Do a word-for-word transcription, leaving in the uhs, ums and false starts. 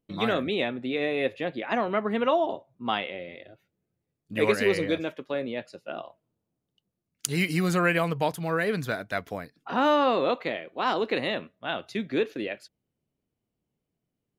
You know me, I'm the A A F junkie. I don't remember him at all. My A A F. Your I guess he wasn't A A F. Good enough to play in the X F L. He he was already on the Baltimore Ravens at that point. Oh, okay. Wow, look at him. Wow, too good for the X F L.